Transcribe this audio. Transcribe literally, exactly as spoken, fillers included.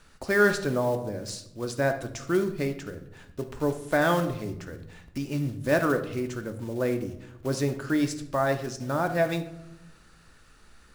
Clearest in all this was that the true hatred, the profound hatred, the inveterate hatred of Milady was increased by his not having